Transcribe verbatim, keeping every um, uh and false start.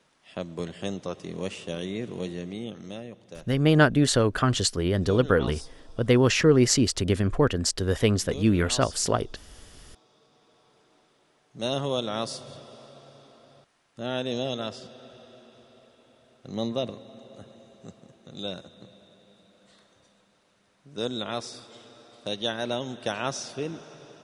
They may not do so consciously and deliberately, but they will surely cease to give importance to the things that you yourself slight.